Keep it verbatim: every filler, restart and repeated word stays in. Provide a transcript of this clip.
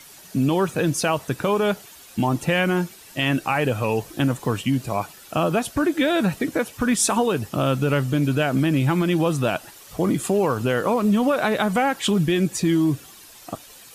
North and South Dakota, Montana, and Idaho, and of course Utah. Uh, that's pretty good. I think that's pretty solid uh, that I've been to that many. How many was that? twenty-four there. Oh, and you know what? I, I've actually been to